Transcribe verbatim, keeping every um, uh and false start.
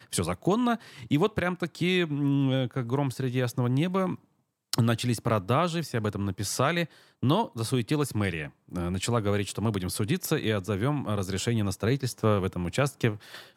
все законно. И вот прям таки, как гром среди ясного неба, начались продажи, все об этом написали, но засуетилась мэрия. Начала говорить, что мы будем судиться и отзовем разрешение на строительство в этом участке